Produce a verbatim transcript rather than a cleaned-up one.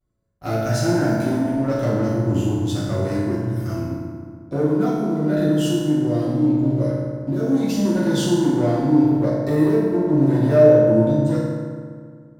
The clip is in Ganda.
Akasana akenyumula kabula kubuuza omusaka weegweddamu. Olunaku lwonna terusuubirwamu nkuba, ne wiiki yonna tesuubirwamu nkuba, era ebbugumu erya waggulu lijja